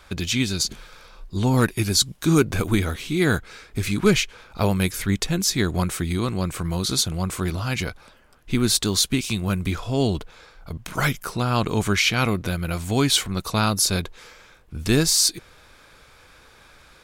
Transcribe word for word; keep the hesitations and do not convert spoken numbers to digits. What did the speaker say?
said to Jesus, "Lord, it is good that we are here. If you wish, I will make three tents here, one for you and one for Moses and one for Elijah." He was still speaking when, behold, a bright cloud overshadowed them, and a voice from the cloud said, "This